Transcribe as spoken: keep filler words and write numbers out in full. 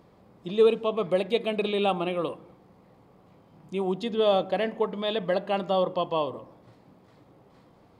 ಇಲ್ಲಿವರೆಗೆ ಪಾಪ ಬೆಳಕೆ ಕಂಡಿರಲಿಲ್ಲ ಮನೆಗಳು. ನೀವು ಉಚಿತ ಕರೆಂಟ್ ಕೊಟ್ಟ ಮೇಲೆ ಬೆಳಕು ಕಾಣ್ತಾವ್ರು ಪಾಪ ಅವರು.